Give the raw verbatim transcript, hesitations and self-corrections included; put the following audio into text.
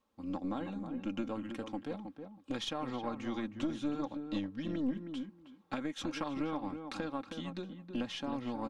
en normal de deux virgule quatre ampères. La charge aura duré deux heures et huit minutes. Avec son chargeur très rapide, la charge aura